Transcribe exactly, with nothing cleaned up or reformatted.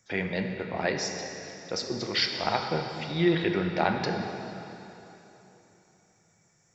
Experiment beweist, dass unsere Sprache viel redundante